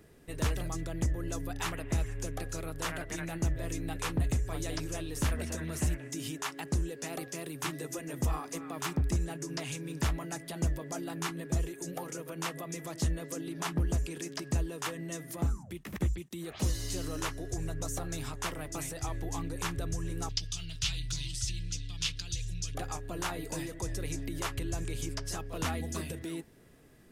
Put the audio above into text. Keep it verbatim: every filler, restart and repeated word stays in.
දැනට මං ගන්න බොල්ලව ඇමඩ පැත්තට කර දැනට පින්නන්න බැරි නම් එන්න එපා යයි රැල්ලේ සරකම සිද්ධි හිත් ඇතුලේ පැරි පැරි විඳවනවා එපා විත්ති නඩු නැහිමින් ගමනක් යනවා බලන් ඉන්න බැරි උන් ඔරවනවා මේ වචන වලින් මං බොල්ලගේ රිදි ගලවනවා පිට පිටිය කොච්චර ලොකු උනත් බසන්නේ හතරයි පස්සේ ආපු අංග ඉඳ මුලින් ආපු කන කයි කයි සීන් එපා මේ කලේ උඹට අපලයි ඔය කොච්චර හිටියක් ළඟ හිත් චපලයි උඹද බේත්